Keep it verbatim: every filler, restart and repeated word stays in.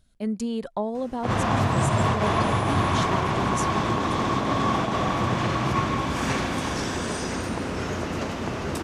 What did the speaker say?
Indeed, all about his office and